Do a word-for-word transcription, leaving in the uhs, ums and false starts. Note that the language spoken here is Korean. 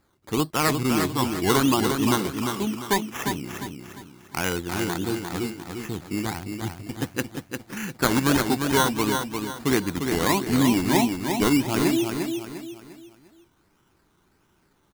저도 따라 부르면서 오랜만에 음악을 흠뻑 아유, 잘 만든 아주 좋습니다. 자, 이번에 곡도 한번 소개해드릴게요. 유유모, 연상의